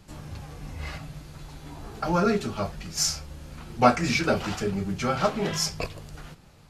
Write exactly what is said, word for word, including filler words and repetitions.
I would like to have peace. But at least you should have treated me with joy and happiness.